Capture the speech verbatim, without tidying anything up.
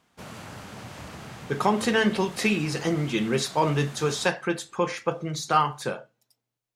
The Continental T's engine responded to a separate push-button starter.